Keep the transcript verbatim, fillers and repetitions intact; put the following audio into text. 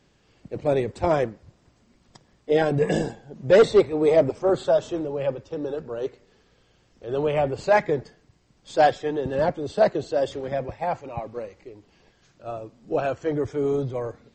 and plenty of time. And basically we have the first session, then we have a ten-minute break, and then we have the second session, and then after the second session we have a half an hour break. And uh, we'll have finger foods or